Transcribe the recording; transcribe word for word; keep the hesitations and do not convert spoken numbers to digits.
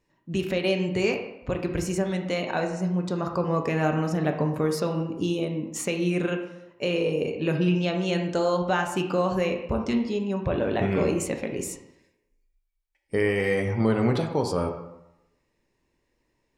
diferente, porque precisamente a veces es mucho más cómodo quedarnos en la comfort zone y en seguir eh, los lineamientos básicos de ponte un jean y un polo blanco mm. y sé feliz. Eh, bueno, muchas cosas.